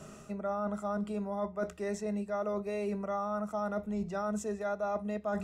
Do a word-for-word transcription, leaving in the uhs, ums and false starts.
इमरान खान की मोहब्बत कैसे निकालोगे? इमरान खान अपनी जान से ज़्यादा अपने पाकिस्तान